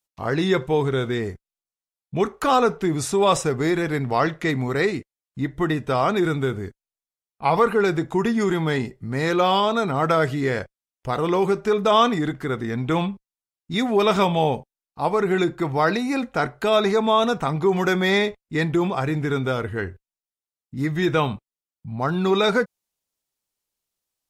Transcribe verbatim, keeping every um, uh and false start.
அழியப் போகிறதே. முற்காலத்து விசுவாச வீரரின் வாழ்க்கை முறை இப்படித்தான் இருந்தது. அவர்களது குடியுரிமை மேலான நாடாகிய பரலோகத்தில்தான் இருக்கிறது என்றும், இவ்வுலகமோ அவர்களுக்கு வழியில் தற்காலிகமான தங்குமிடமே என்றும் அறிந்திருந்தார்கள். இவ்விதம் மண்ணுலக